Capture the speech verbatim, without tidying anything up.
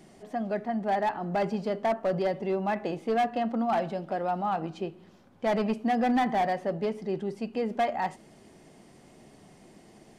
સંગઠન દ્વારા અંબાજી જતા પદયાત્રીઓ માટે સેવા કેમ્પનું આયોજન કરવામાં આવ્યું છે। ત્યારે વિસનગરના ધારાસભ્ય શ્રી ઋષિકેશભાઈ